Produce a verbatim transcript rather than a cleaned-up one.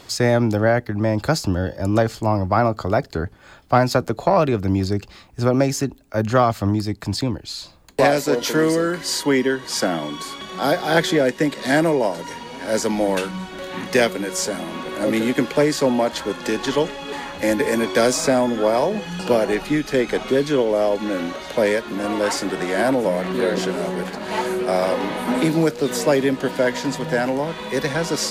Sam, the Record Man customer and lifelong vinyl collector, finds that the quality of the music is what makes it a draw for music consumers. It has a truer, sweeter sound. I actually, I think analog has a more definite sound. I mean, you can play so much with digital, and, and it does sound well, but if you take a digital album and play it and then listen to the analog version of it, um, even with the slight imperfections with analog, it has a